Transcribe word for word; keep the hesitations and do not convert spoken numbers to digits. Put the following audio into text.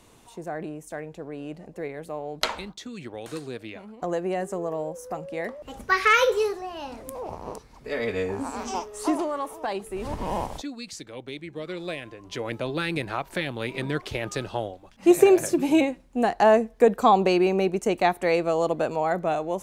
She's already starting to read at three years old. And two-year-old Olivia. Mm-hmm. Olivia is a little spunkier. It's behind you, Liv. There it is. She's a little spicy. Two weeks ago, baby brother Landon joined the Langenhop family in their Canton home. He seems to be a good, calm baby. Maybe take after Ava a little bit more, but we'll